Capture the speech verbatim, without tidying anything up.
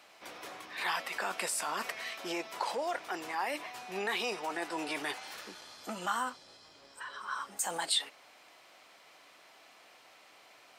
राधिका के साथ ये घोर अन्याय नहीं होने दूंगी मैं। माँ, हम समझ रहे।